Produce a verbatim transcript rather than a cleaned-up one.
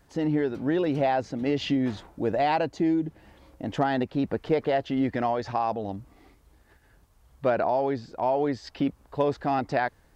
It's in here that really has some issues with attitude and trying to keep a kick at you, you can always hobble them. But always, always keep close contact.